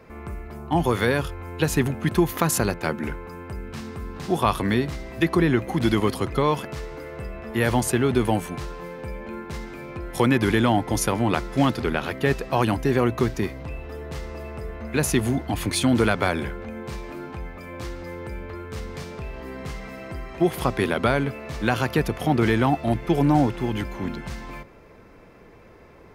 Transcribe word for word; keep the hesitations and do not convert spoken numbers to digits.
En revers, placez-vous plutôt face à la table. Pour armer, décollez le coude de votre corps et avancez-le devant vous. Prenez de l'élan en conservant la pointe de la raquette orientée vers le côté. Placez-vous en fonction de la balle. Pour frapper la balle, la raquette prend de l'élan en tournant autour du coude.